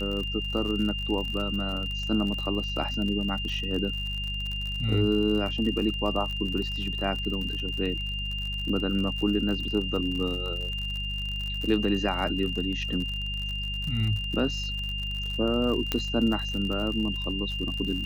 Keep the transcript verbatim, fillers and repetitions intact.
بتضطر إنك تقف بقى ما تستنى ما تخلّص أحسن يبقى معاك الشهادة، إمم. آآ عشان يبقى ليك وضعك والprestige بتاعك كده وأنت شغال، بدل ما كل الناس بتفضل اللي يفضل يزعّق، اللي يفضل يشتم. إمم. بس، فقُلت أستنى أحسن بقى أمّا نخلّص وناخد ال